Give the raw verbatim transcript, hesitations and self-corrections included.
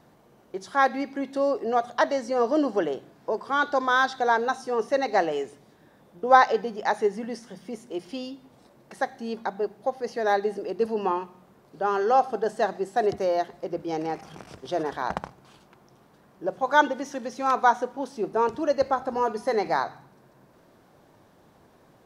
Il traduit plutôt notre adhésion renouvelée au grand hommage que la nation sénégalaise doit et dédie à ses illustres fils et filles qui s'activent avec professionnalisme et dévouement dans l'offre de services sanitaires et de bien-être général. Le programme de distribution va se poursuivre dans tous les départements du Sénégal.